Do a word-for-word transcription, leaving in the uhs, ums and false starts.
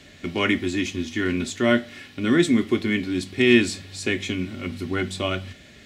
the body positions during the stroke. And the reason we put them into this pairs section of the website